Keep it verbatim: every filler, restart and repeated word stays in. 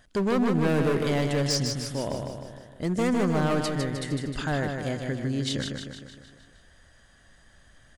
The woman wrote her address in full, and then allowed her to depart at her leisure.